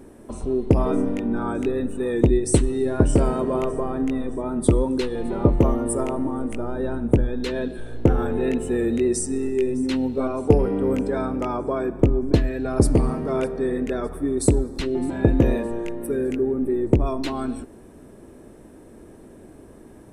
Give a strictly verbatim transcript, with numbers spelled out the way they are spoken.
Fuphani nale ndlela siyahlaba abanye banzongela phansi amandla yanvelela nale ndlela siyenyuka kodwa ntanga bayiphumela simakade ndakufisa ukuphumelela cela undipha amandla.